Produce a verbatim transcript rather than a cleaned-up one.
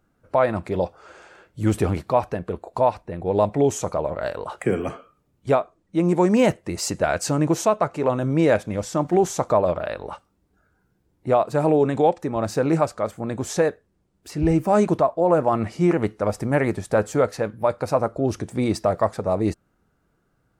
painokilo just johonkin kaksi pilkku kaksi, kun ollaan plussakaloreilla. Kyllä. Ja jengi voi miettiä sitä, että se on niin kuin satakiloinen mies, niin jos se on plussakaloreilla, ja se haluaa niin kuin optimoida sen lihaskasvun, niin kuin se, sille ei vaikuta olevan hirvittävästi merkitystä, että syöksee vaikka sata kuusikymmentäviisi tai kaksisataaviisi.